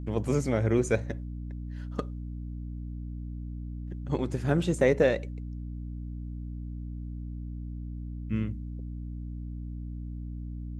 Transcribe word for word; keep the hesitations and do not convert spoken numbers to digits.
البطاطس مهروسة. وما تفهمش ساعتها. مم.